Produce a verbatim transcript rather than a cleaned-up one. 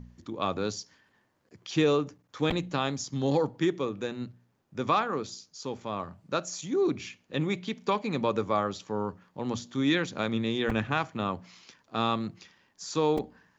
to others, killed twenty times more people than the virus so far. That's huge. And we keep talking about the virus for almost two years. I mean, a year and a half now. Um, so